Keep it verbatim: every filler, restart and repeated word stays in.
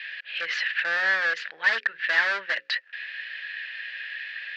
His fur is like velvet.